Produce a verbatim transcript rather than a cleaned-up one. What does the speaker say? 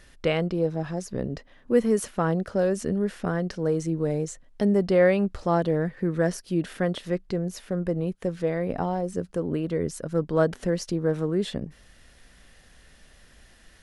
dandy of a husband, with his fine clothes and refined lazy ways, and the daring plotter who rescued French victims from beneath the very eyes of the leaders of a bloodthirsty revolution.